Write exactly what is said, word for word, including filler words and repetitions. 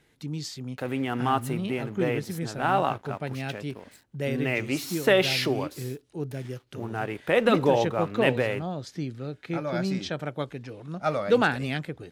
ka viņam mācību diena beidzas nevēlāk kā pusčetros, nevis sešos, un arī pedagogam nebeidz. Allora, sì. Allora, domani anche questo.